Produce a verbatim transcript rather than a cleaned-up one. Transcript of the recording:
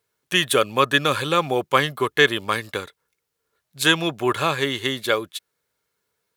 ପ୍ରତି ଜନ୍ମଦିନ ହେଲା ମୋ' ପାଇଁ ଗୋଟେ ରିମାଇଣ୍ଡର ଯେ ମୁଁ ବୁଢ଼ା ହେଇ ହେଇ ଯାଉଚି ।